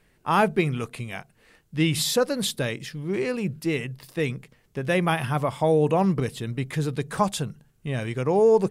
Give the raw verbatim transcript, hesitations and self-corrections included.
I've been looking at, the southern states really did think that they might have a hold on Britain because of the cotton. You know, you got all the